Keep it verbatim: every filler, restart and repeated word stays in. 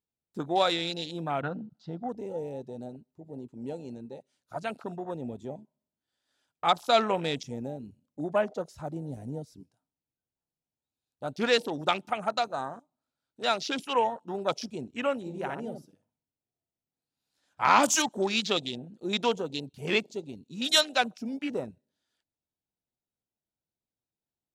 드고와 여인의 이 말은 제고되어야 되는 부분이 분명히 있는데 가장 큰 부분이 뭐죠? 압살롬의 죄는 우발적 살인이 아니었습니다. 그냥 들에서 우당탕 하다가 그냥 실수로 누군가 죽인 이런 일이 아니었어요. 아주 고의적인, 의도적인, 계획적인 이 년간 준비된